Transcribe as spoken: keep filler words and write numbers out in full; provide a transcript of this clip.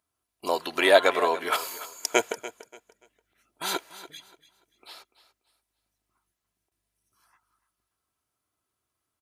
No, d'ubriaca proprio.